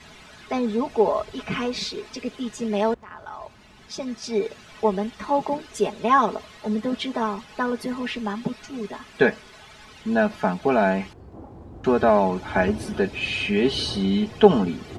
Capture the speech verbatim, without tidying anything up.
但如果一开始这个地基没有打牢，甚至我们偷工减料了，我们都知道到了最后是瞒不住的。对，那反过来说到孩子的学习动力，